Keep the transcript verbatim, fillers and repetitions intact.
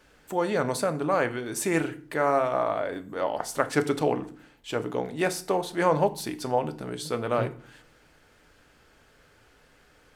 Få igen och sänder live cirka ja, strax efter tolv kör vi igång. Gästa oss, vi har en hot seat som vanligt när vi sänder live. Mm.